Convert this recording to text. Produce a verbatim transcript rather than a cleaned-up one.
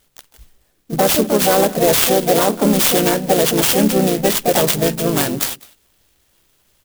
Va suposar la creació de l'Alt Comissionat de les Nacions Unides per als Drets Humans.